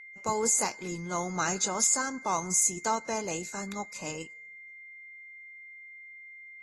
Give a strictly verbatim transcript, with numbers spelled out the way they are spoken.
報石連路買咗三磅士多啤梨返屋企